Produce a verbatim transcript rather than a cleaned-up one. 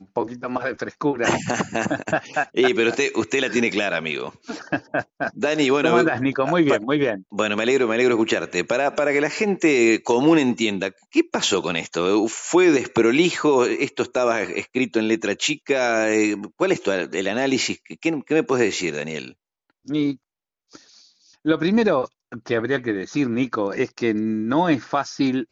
un poquito más de frescura. eh, pero usted, usted la tiene clara, amigo. Dani, bueno. ¿Cómo andás, Nico? Muy bien, muy bien. Bueno, me alegro, me alegro escucharte. Para, para que la gente común entienda, ¿qué pasó con esto? ¿Fue desprolijo? ¿Esto estaba escrito en letra chica? ¿Cuál es tu, el análisis? ¿Qué, qué me puedes decir, Daniel? Y lo primero que habría que decir, Nico, es que no es fácil